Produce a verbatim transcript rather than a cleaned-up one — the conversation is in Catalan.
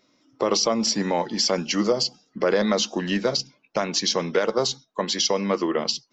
Per Sant Simó i Sant Judes, veremes collides, tant si són verdes com si són madures.